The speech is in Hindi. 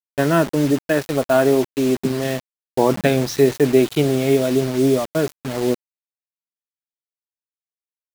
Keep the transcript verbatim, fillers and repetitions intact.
है ना, तुम जितना ऐसे बता रहे हो कि तुमने बहुत टाइम से ऐसे देखी नहीं है ये वाली मूवी वापस, मैं वो